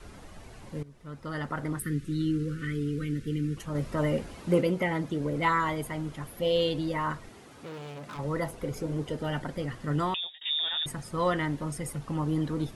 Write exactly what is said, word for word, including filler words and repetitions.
toda la parte más antigua y bueno, tiene mucho de esto de, de venta de antigüedades, hay mucha feria, eh, ahora creció mucho toda la parte gastronómica, esa zona, entonces es como bien turístico.